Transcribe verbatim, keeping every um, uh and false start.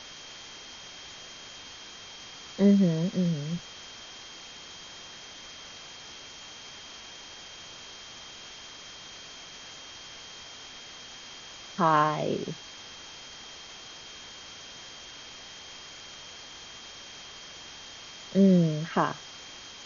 อือฮึ อือฮึ ใช่ อืม ค่ะ